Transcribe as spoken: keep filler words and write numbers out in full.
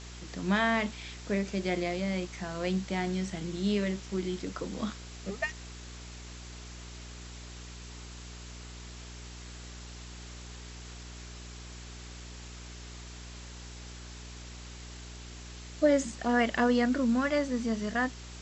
de tomar. Creo que ya le había dedicado veinte años al Liverpool y yo como... Pues, a ver, habían rumores desde hace rato